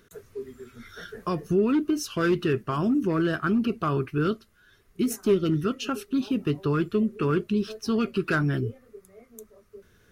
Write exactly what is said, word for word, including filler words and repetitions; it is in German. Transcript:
Obwohl bis heute Baumwolle angebaut wird, ist deren wirtschaftliche Bedeutung deutlich zurückgegangen.